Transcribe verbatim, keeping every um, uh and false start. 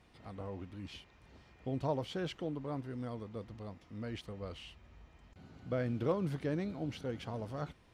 aan de Hoge Dries. Rond half zes kon de brandweer melden dat de brand meester was. Bij een droneverkenning omstreeks half acht